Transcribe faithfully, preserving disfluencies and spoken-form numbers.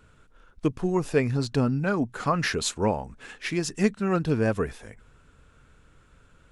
The poor thing has done no conscious wrong. She is ignorant of everything.